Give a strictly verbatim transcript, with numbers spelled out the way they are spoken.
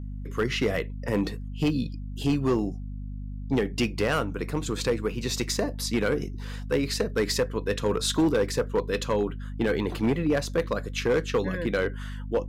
appreciate, and he he will, you know, dig down, but it comes to a stage where he just accepts. You know, they accept. They accept what they're told at school. They accept what they're told, you know, in a community aspect, like a church, or like, you know, what